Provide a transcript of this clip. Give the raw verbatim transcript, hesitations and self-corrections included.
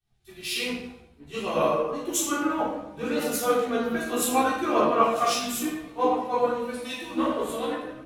C'est des chiens. Dire, euh, on est tous maintenant. Demain, ce sera eux qui manifestent, on sera avec eux, on va pas leur cracher dessus. Oh, pourquoi manifester et tout? Non, on sera avec eux.